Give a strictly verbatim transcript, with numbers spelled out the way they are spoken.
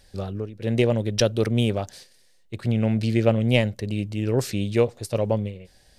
lo riprendevano che già dormiva e quindi non vivevano niente di, di loro figlio, questa roba mi,